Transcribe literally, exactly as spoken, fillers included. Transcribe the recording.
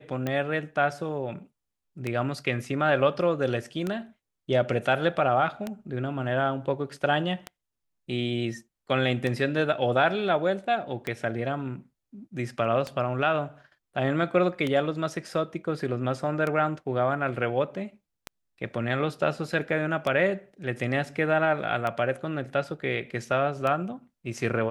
poner el tazo, digamos que encima del otro de la esquina y apretarle para abajo de una manera un poco extraña y con la intención de o darle la vuelta o que salieran disparados para un lado. También me acuerdo que ya los más exóticos y los más underground jugaban al rebote, que ponían los tazos cerca de una pared, le tenías que dar a, a la pared con el tazo que, que estabas dando y si rebotaba